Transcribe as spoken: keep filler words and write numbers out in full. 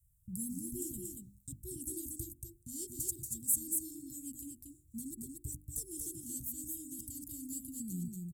ഗംഭീരം. അപ്പൊ ഇതിനർത്ഥം ഈ വർഷം അവസാനമാകുമ്പോഴേക്കും നമുക്ക് പത്ത് മില്യൺ ഇയർഫോണുകൾ വിൽക്കാൻ കഴിഞ്ഞേക്കുമെന്നാണ്.